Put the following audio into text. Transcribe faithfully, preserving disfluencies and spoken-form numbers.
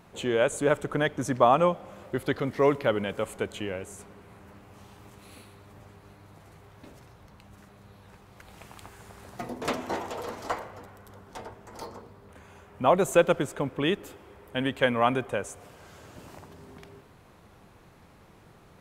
G I S, we have to connect the Sibano with the control cabinet of that G I S. Now the setup is complete and we can run the test.